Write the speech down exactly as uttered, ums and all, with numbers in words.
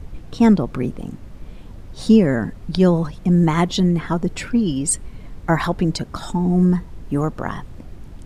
candle breathing. Here, you'll imagine how the trees are helping to calm your breath.